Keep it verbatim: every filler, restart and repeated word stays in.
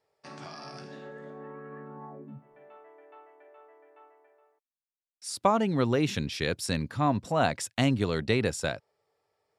Spotting relationships in complex angular datasets.